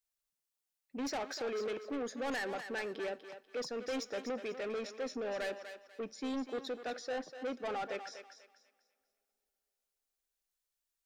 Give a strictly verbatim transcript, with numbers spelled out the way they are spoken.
Lisaks oli meil kuus vanemat mängijat, kes on teiste klubide mõistes noored, kuid siin kutsutakse neid vanadeks.